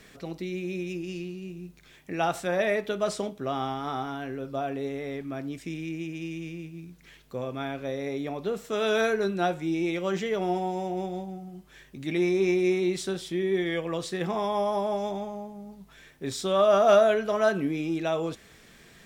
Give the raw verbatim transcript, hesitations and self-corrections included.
Atlantique, la fête bat son plein, le bal est magnifique. Comme un rayon de feu, le navire géant glisse sur l'océan. Seul dans la nuit, là-haut.